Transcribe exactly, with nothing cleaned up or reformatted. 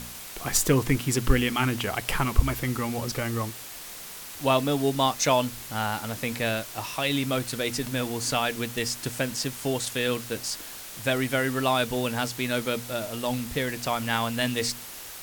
I still think he's a brilliant manager. I cannot put my finger on what was going wrong. Well, Millwall march on, uh, and I think a, a highly motivated Millwall side with this defensive force field that's very, very reliable and has been over a, a long period of time now, and then this